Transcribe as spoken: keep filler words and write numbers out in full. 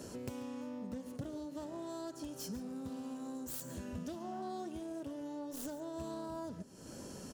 by wprowadzić nas do Jerozolimy.